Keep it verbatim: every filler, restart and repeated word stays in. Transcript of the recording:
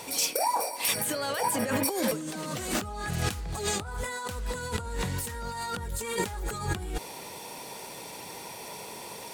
Целовать тебя в губы.